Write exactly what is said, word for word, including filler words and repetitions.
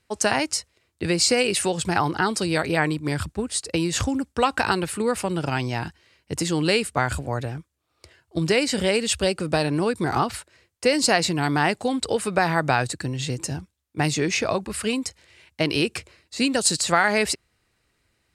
altijd. De wc is volgens mij al een aantal jaar, jaar niet meer gepoetst. En je schoenen plakken aan de vloer van de Ranja. Het is onleefbaar geworden. Om deze reden spreken we bijna nooit meer af, tenzij ze naar mij komt of we bij haar buiten kunnen zitten. Mijn zusje, ook bevriend, en ik zien dat ze het zwaar heeft